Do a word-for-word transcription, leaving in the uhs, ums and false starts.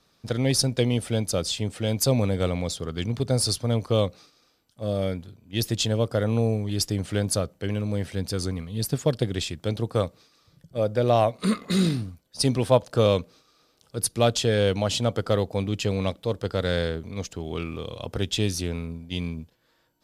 Între noi suntem influențați și influențăm în egală măsură. Deci nu putem să spunem că uh, este cineva care nu este influențat. Pe mine nu mă influențează nimeni. Este foarte greșit, pentru că uh, de la simplu fapt că îți place mașina pe care o conduce un actor pe care, nu știu, îl apreciezi în, din